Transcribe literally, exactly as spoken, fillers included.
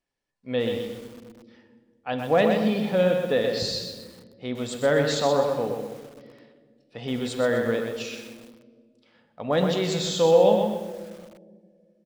me. And when he heard this, he was very sorrowful, for he was very rich. And when Jesus saw